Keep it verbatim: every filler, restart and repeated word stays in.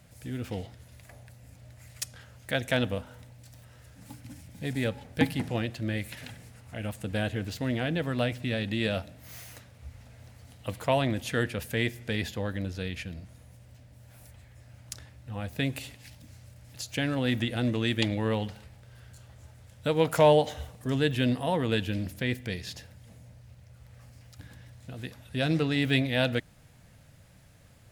Beautiful. Got kind of a, maybe a picky point to make right off the bat here this morning. I never liked the idea of calling the church a faith-based organization. Now, I think it's generally the unbelieving world that will call religion, all religion, faith-based. Now, the, the unbelieving advocate